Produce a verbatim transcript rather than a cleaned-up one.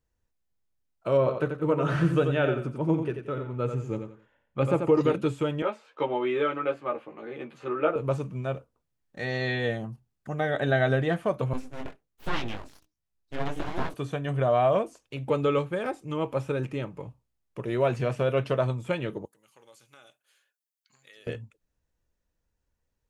Oh, te- bueno, soñar, supongo que todo el mundo hace eso. Vas a poder ver Sí. tus sueños como video en un smartphone, ¿ok? En tu celular vas a tener eh, una, en la galería de fotos vas a tener sueños. Y vas a tener tus sueños grabados y cuando los veas no va a pasar el tiempo. Porque igual, si vas a ver ocho horas de un sueño, como que mejor no haces nada. Eh,